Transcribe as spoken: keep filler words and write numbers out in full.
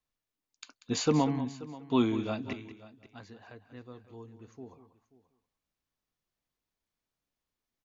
The summum blew that day as it had never blown before.